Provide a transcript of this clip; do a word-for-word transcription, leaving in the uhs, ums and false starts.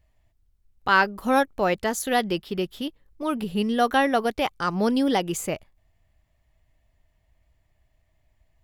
পাকঘৰত পঁইতাচোৰা দেখি দেখি মোৰ ঘিণ লগাৰ লগতে আমনিও লাগিছে।